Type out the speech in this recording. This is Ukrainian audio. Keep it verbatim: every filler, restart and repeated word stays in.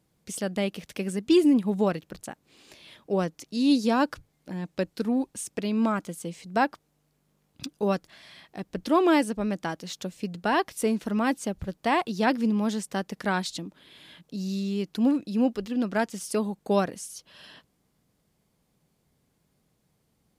після деяких таких запізнень говорить про це. От, і як Петру сприймати цей фідбек? От, Петро має запам'ятати, що фідбек – це інформація про те, як він може стати кращим. І тому йому потрібно брати з цього користь.